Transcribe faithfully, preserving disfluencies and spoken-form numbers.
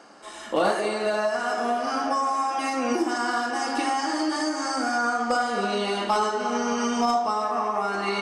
وإذا ألقوا منها مكانا ضيقا مقرنين